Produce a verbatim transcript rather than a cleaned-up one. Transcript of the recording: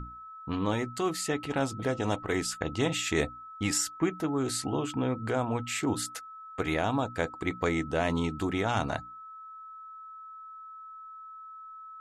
Но и то, всякий раз глядя на происходящее, испытываю сложную гамму чувств, прямо как при поедании дуриана.